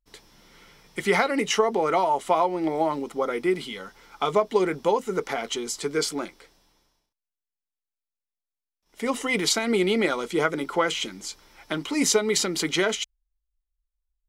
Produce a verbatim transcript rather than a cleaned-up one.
If you had any trouble at all following along with what I did here, I've uploaded both of the patches to this link. Feel free to send me an email if you have any questions, and please send me some suggestions.